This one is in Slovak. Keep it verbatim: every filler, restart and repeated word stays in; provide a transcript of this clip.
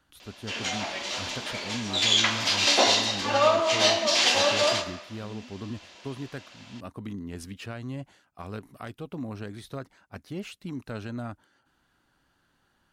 v podstate akoby až tak sa oni nezaujíma, ale ako deti alebo podobne. To znie tak akoby nezvyčajne, ale aj toto môže existovať. A tiež tým tá žena